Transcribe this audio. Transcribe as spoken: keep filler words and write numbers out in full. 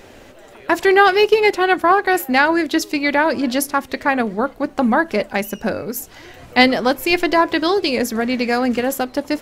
After not making a ton of progress, now we've just figured out you just have to kind of work with the market, I suppose. And let's see if adaptability is ready to go and get us up to fifty.